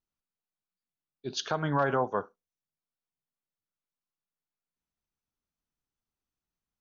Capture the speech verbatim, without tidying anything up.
It's coming right over.